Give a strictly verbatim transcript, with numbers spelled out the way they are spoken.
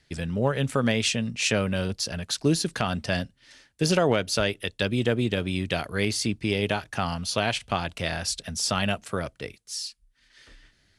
Even more information, show notes, and exclusive content, visit our website at w w w dot raise c p a dot com slash podcast and sign up for updates.